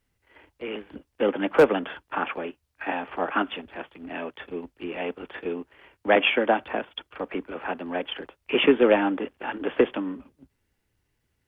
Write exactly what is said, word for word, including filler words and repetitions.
is build an equivalent pathway uh, for antigen testing now to be able to register that test for people who've had them registered. Issues around it, and the system